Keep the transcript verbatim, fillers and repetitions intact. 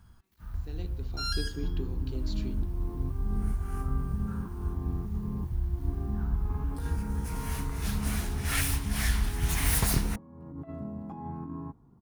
Select the fastest way to Hokien Street.